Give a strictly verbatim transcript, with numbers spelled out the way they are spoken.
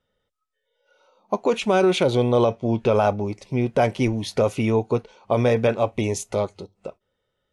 A kocsmáros azonnal a pult alá bújt, miután kihúzta a fiókot, amelyben a pénzt tartotta.